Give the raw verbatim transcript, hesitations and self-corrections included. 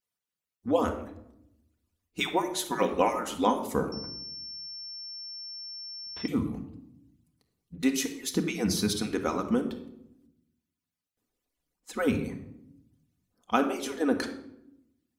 one. He works for a large law firm. two. Did she used to be in system development? three. I majored in a...